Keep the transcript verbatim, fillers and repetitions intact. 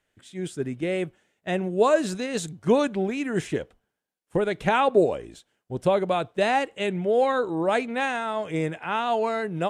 excuse that he gave. And was this good leadership for the Cowboys? We'll talk about that and more right now in our number.